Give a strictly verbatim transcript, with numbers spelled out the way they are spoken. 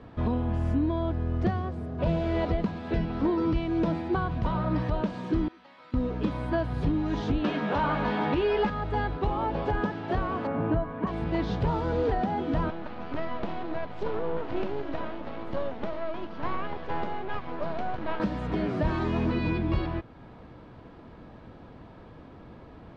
Husmutters är det för hungrig muss man barn versuchen. Du ist das Sushi-Bar, wie lauter Botata. Du hast die Stunde lang, na immer zu viel lang. So hör ich heute noch Roman's Gesang.